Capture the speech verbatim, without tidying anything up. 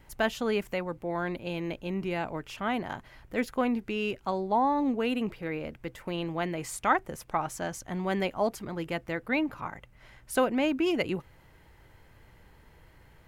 especially if they were born in India or China, there's going to be a long waiting period between when they start this process and when they ultimately get their green card. So it may be that you